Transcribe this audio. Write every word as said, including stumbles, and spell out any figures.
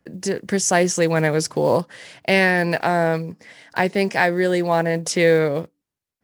d- precisely when it was cool. And um, I think I really wanted to